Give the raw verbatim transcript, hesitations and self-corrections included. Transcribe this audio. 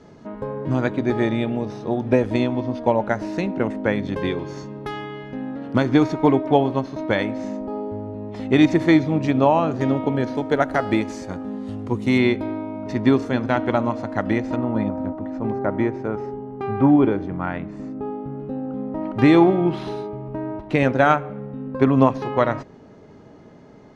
Nós aqui deveríamos ou devemos nos colocar sempre aos pés de Deus. Mas Deus se colocou aos nossos pés. Ele se fez um de nós e não começou pela cabeça, porque se Deus for entrar pela nossa cabeça, não entra, porque somos cabeças duras demais. Deus quer entrar pelo nosso coração.